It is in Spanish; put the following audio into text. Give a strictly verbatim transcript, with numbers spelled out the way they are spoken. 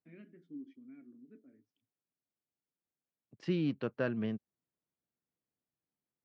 Maneras de solucionarlo, ¿no te parece? Sí, totalmente.